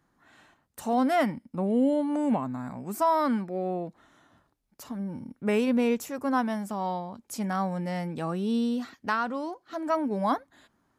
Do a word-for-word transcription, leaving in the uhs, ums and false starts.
저는 너무 많아요. 우선 뭐 참 매일매일 출근하면서 지나오는 여의 나루 한강공원